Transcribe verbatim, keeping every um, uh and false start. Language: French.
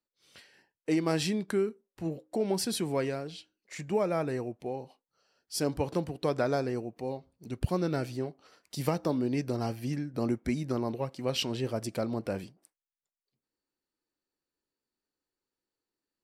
Et imagine que pour commencer ce voyage, tu dois aller à l'aéroport. C'est important pour toi d'aller à l'aéroport, de prendre un avion qui va t'emmener dans la ville, dans le pays, dans l'endroit qui va changer radicalement ta vie.